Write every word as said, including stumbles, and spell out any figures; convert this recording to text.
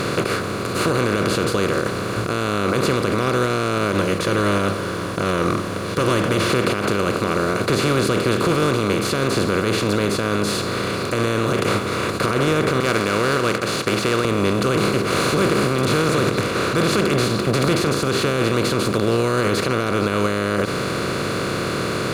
four hundred episodes later. Um, and same with like Madara and like et cetera. Um, but like they should have captain it like Madara because he was like he was a cool villain. He made sense. His motivations made sense. And then like Kaguya coming out of nowhere, like a space alien ninja, like like ninjas, like they just like it just it didn't make sense to the show. It didn't make sense to the lore. It was kind of out of nowhere.